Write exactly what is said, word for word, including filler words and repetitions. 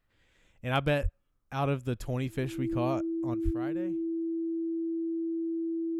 And I bet out of the twenty fish we caught on Friday,